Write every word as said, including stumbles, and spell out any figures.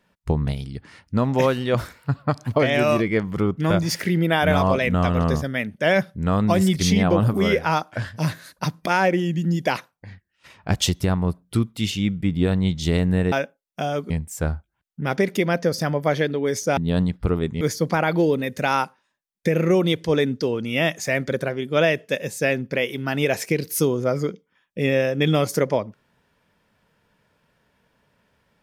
po' meglio. Non voglio, voglio eh, dire che è brutta. Non discriminare no, la polenta, no, cortesemente. No. Eh? Non Ogni cibo qui ha, ha, ha pari dignità. Accettiamo tutti i cibi di ogni genere. Uh, uh, ma perché, Matteo, stiamo facendo questa, di ogni questo paragone tra terroni e polentoni, eh? Sempre tra virgolette e sempre in maniera scherzosa su, eh, nel nostro podcast?